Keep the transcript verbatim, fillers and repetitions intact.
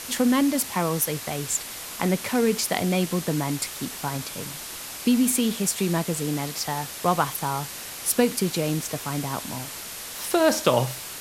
tremendous perils they faced, and the courage that enabled the men to keep fighting. B B C History magazine editor Rob Attar spoke to James to find out more. First off,